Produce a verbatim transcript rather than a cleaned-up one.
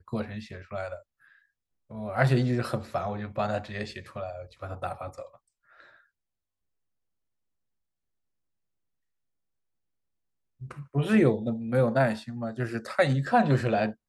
过程写出来的。我而且一直很烦，我就帮他直接写出来了，就把他打发走了。不是有那没有耐心吗？就是他一看就是来